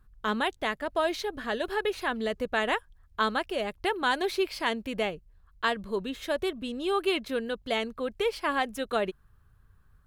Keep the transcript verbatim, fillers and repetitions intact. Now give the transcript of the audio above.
আমার টাকাপয়সা ভালোভাবে সামলাতে পারা আমাকে একটা মানসিক শান্তি দেয় আর ভবিষ্যতের বিনিয়োগের জন্য প্ল্যান করতে সাহায্য করে।